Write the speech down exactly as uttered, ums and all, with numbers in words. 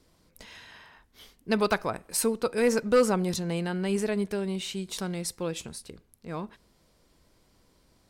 Nebo takhle, jsou to, byl zaměřený na nejzranitelnější členy společnosti. Jo?